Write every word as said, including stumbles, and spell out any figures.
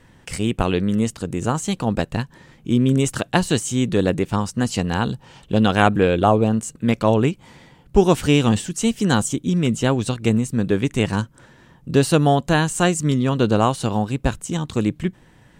Créé par le ministre des Anciens combattants et ministre associé de la Défense nationale, l'honorable Lawrence McAuley, pour offrir un soutien financier immédiat aux organismes de vétérans. De ce montant, seize millions de dollars seront répartis entre les plus